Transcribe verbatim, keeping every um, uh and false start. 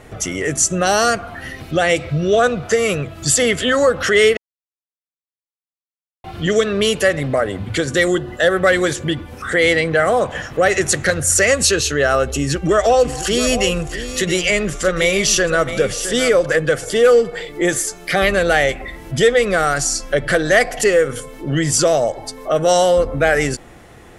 It's not like one thing. See, if you were creative, you wouldn't meet anybody because they would, everybody would be creating their own, right? It's a consensus reality. We're all feeding to the information of the field, and the field is kind of like giving us a collective result of all that is